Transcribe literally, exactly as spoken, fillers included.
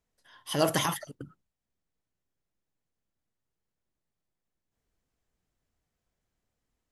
حضرت حفله.